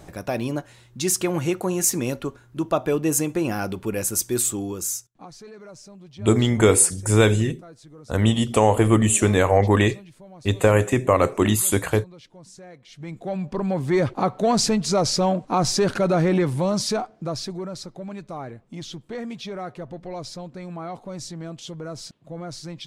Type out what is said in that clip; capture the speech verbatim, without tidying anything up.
Catarina diz que é um reconhecimento do papel desempenhado por essas pessoas. Domingos Xavier, un militant révolutionnaire angolais, est arrêté par la police secrète. Bem como promover a conscientização acerca da relevância da segurança comunitária. Isso permitirá que a população tenha um maior conhecimento sobre as, como essas entidades